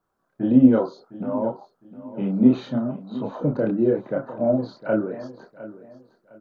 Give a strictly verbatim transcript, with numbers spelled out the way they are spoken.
Liers au nord et Nechin sont frontaliers avec la France à l'ouest.